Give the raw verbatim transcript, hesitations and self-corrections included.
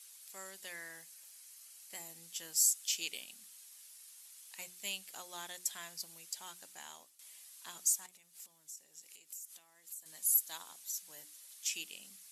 further than just cheating. I think a lot of times when we talk about outside influences, it starts and it stops with cheating.